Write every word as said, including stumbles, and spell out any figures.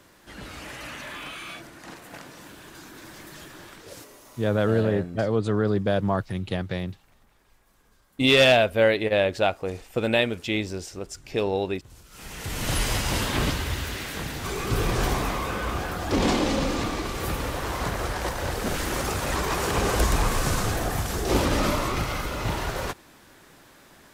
Yeah, that really and... that was a really bad marketing campaign. Yeah, very yeah, exactly. For the name of Jesus, let's kill all these.